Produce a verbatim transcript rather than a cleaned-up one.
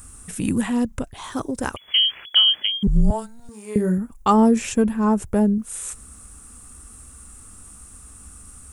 If you had but held out one year, I should have been